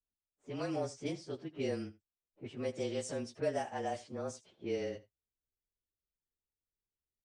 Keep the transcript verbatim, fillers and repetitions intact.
c'est moins mon style, surtout que, que je m'intéresse un petit peu à la, à la finance, puis que